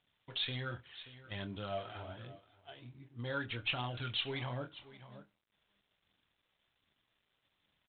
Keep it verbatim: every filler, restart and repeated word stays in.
here, and uh, uh, I married your childhood sweetheart. Sweetheart.